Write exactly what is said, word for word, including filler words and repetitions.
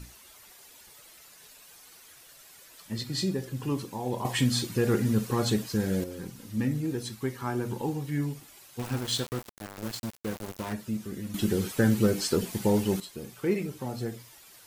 As you can see, that concludes all the options that are in the project uh, menu. That's a quick high-level overview. We'll have a separate uh, lesson that will dive deeper into those templates, those proposals, the creating a project.